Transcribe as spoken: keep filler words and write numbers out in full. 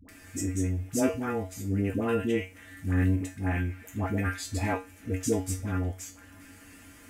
using load panel and renewable energy, and um, might be asked to help with water panel